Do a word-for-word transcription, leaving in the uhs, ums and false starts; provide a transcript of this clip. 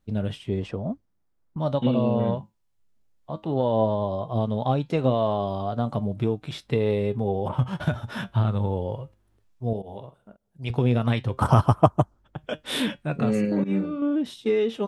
になるシチュエーション。まあだうから、ん。あとは、あの、相手がなんかもう病気して、もうあの、もう見込みがないとかなんうかそういん。うシチュエーション